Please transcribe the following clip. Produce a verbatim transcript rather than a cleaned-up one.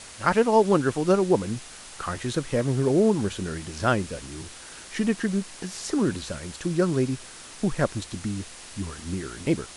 not at all wonderful that a woman, conscious of having her own mercenary designs on you, should attribute similar designs to a young lady who happens to be your near neighbor.